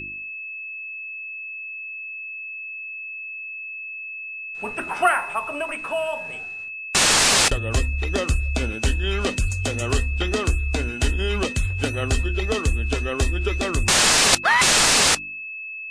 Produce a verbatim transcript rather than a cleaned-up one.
What the crap? How come nobody called me?